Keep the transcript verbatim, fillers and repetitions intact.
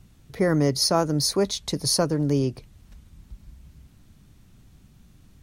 Pyramid saw them switch to the Southern League.